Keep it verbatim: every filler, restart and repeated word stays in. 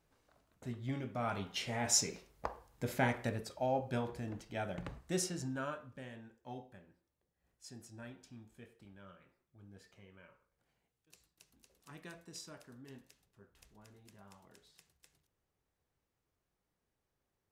the unibody chassis, the fact that it's all built in together. This has not been open since nineteen fifty-nine when this came out. I got this sucker mint for twenty dollars.